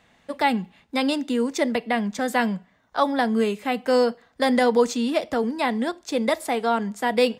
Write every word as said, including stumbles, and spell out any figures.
Cảnh, nhà nghiên cứu Trần Bạch Đằng cho rằng ông là người khai cơ, lần đầu bố trí hệ thống nhà nước trên đất Sài Gòn, giả định